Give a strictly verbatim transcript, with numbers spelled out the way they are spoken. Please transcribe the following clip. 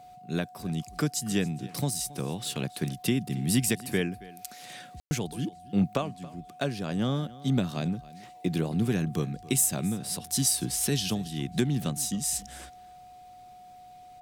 la chronique quotidienne de Transistor sur l'actualité des musiques actuelles. Aujourd'hui, on parle du groupe algérien Imaran et de leur nouvel album Essam, sorti ce seize janvier deux mille vingt-six.